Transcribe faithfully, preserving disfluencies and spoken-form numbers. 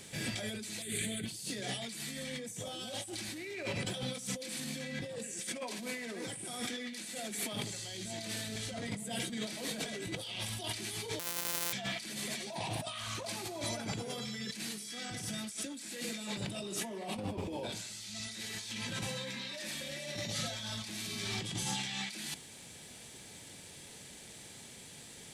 I gotta stay for the shit. I was serious, what's the deal? How am I supposed to do this? It's not real. I can't do this. That's fucking amazing. That's exactly what I was. I'm still saving on the dollars for a hoverboard.